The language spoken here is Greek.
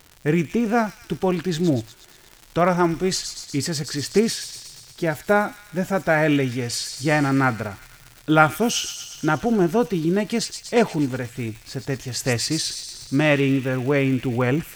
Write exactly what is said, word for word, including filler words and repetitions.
Ρητίδα του πολιτισμού. Τώρα θα μου πεις, είσαι σεξιστής και αυτά δεν θα τα έλεγες για έναν άντρα. Λάθος. Να πούμε εδώ ότι οι γυναίκες έχουν βρεθεί σε τέτοιες θέσεις, marrying their way into wealth,